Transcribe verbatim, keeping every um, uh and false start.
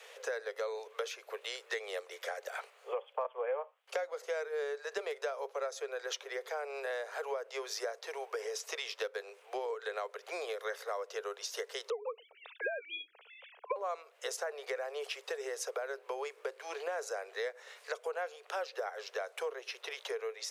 تا لەگەڵ بەشی کوردی دەنگی ئەمریکادا. زۆر سپاس بۆ ئێوە. کاک بەختیار، لە دەمێکدا ئۆپەراسیۆنە لەشکریەکان هەروە دێ و زیاتر و بەهێزتریش دەبن بۆ لەناوبردنی ڕێکخراوە تێرۆریستیەکەی. بەڵام ئێستا نیگەرانیەکی تر هەیە سەبارەت بەوەی بە دوور نازانرێ لە قۆناغی پاش داعشدا تۆڕێکی تری تێرۆریست